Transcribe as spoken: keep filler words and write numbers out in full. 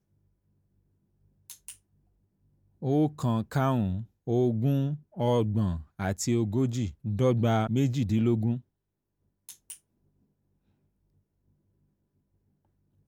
Ọ̀kan, karùn-ún, ogún, ọgbọ̀n àti ogójì dọ́gba méjìdínlógún.